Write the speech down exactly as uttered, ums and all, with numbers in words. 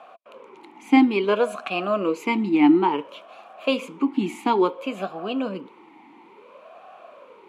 Sami Lrezqi Nunu Samia Mark Facebook yessaweḍ tizeɣwin uhegga.